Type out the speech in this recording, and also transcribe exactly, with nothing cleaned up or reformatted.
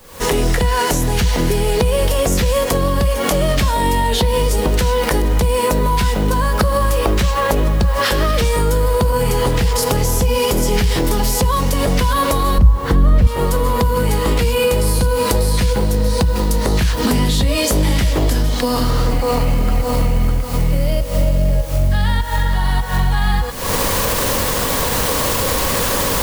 Прекрасный, великий, святой, ты моя жизнь, только ты мой покой. Аллилуйя, Спаситель, во всем ты помог. Аллилуйя, Иисус, моя жизнь — это Бог.